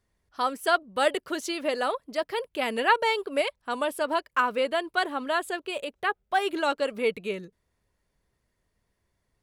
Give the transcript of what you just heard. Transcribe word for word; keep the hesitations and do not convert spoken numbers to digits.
हमसभ बड्ड खुसी भेलहुँ जखन कैनरा बैंकमे हमरसभक आवेदन पर हमरासभकेँ एकटा पैघ लॉकर भेटि गेल।